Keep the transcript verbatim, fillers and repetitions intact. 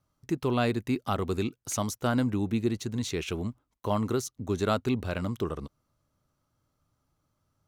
ആയിരത്തി തൊള്ളായിരത്തി അറുപതിൽ സംസ്ഥാനം രൂപീകരിച്ചതിന് ശേഷവും കോൺഗ്രസ് ഗുജറാത്തിൽ ഭരണം തുടർന്നു.